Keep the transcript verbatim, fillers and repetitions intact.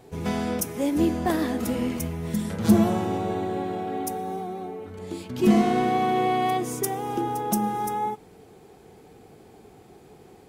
de mi Padre. Oh, que